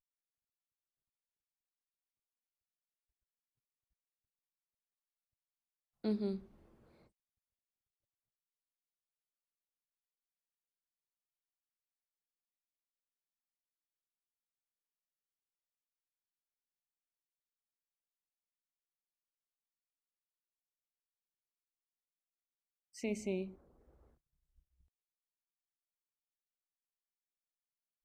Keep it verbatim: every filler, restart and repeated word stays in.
Ujú. Sí, sí.